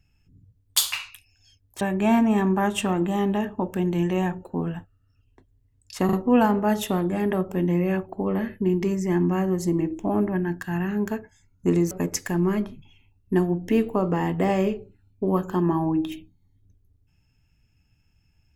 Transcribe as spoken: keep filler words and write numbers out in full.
Chakula gani ambacho Waganda hupendelea kula? Chakula ambacho Waganda hupendelea kula ni ndizi ambazo zimepondwa na karanga zilizo katika maji na hupikwa baadaye huwa kama uji.